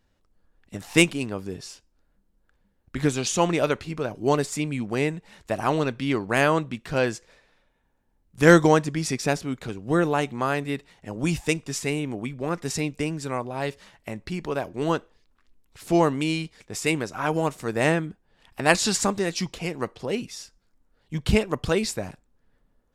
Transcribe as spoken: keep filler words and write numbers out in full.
and thinking of this. Because there's so many other people that want to see me win that I want to be around because they're going to be successful because we're like-minded and we think the same and we want the same things in our life, and people that want for me the same as I want for them. And that's just something that you can't replace. You can't replace that.